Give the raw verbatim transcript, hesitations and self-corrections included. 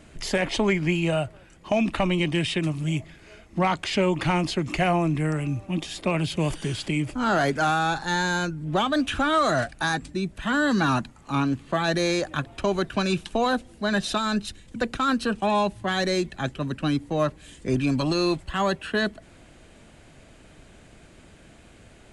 It's actually the uh, homecoming edition of the rock show concert calendar. And why don't you start us off there, Steve? All right. Uh, and Robin Trower at the Paramount on Friday, October twenty-fourth. Renaissance at the Concert Hall Friday, October twenty-fourth. Adrian Belew, Power Trip